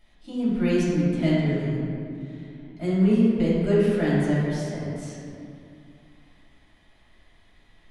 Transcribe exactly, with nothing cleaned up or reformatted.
He embraced me tenderly, and we've been good friends ever since.